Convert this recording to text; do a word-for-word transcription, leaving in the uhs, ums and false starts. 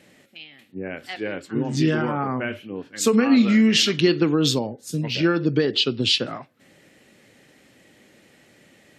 fan. Yes, yes. We want people yeah. who are professionals. So maybe you should give the results since okay. you're the bitch of the show.